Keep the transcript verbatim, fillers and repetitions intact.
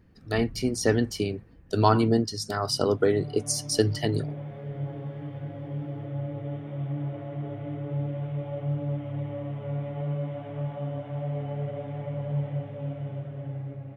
In nineteen seventeen, the monument is now celebrating its centennial.